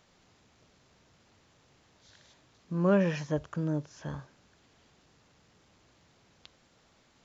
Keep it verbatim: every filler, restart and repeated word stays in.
можешь заткнуться